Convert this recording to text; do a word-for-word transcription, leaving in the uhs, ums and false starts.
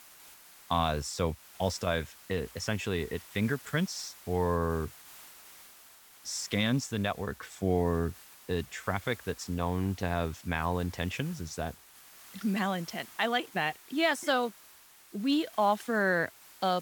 Uh, so Allstive, it, essentially it fingerprints or scans the network for the traffic that's known to have malintentions. Is that? Malintent. I like that. Yeah. So we offer a